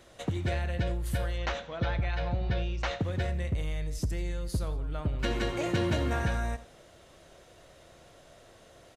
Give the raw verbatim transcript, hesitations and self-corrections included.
You got a new friend, well I got homies, but in the end it's still so lonely. In the night.